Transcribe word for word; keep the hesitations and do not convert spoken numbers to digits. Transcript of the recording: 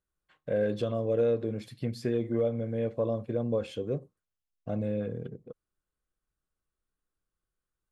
E, canavara dönüştü. Kimseye güvenmemeye falan filan başladı. Hani